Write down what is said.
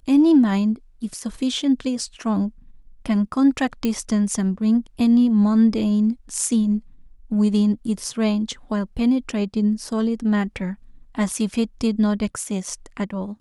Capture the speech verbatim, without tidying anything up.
Any mind, if sufficiently strong, can contract distance and bring any mundane scene within its range while penetrating solid matter as if it did not exist at all.